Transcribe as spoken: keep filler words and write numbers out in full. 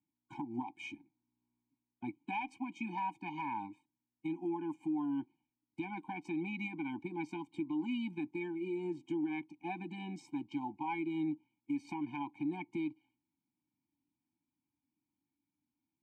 corruption. Like, that's what you have to have in order for Democrats and media, but I repeat myself, to believe that there is direct evidence that Joe Biden is somehow connected.